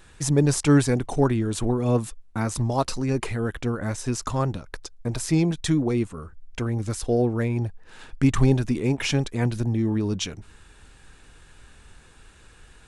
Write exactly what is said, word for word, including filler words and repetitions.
His ministers and courtiers were of as motley a character as his conduct, and seemed to waver, during this whole reign, between the ancient and the new religion.